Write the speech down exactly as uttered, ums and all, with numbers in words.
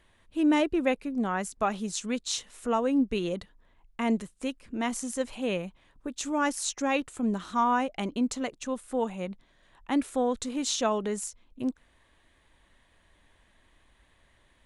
He may be recognized by his rich, flowing beard and the thick masses of hair which rise straight from the high and intellectual forehead and fall to his shoulders in